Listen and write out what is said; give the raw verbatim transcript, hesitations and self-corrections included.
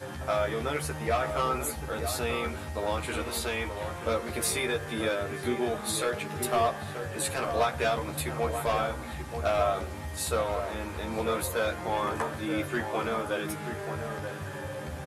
Uh, you'll notice that the icons are the same, the launchers are the same, but we can see that the, uh, the Google search at the top is kind of blacked out on the two point five. Uh, so, and, and we'll notice that on the three point oh that it's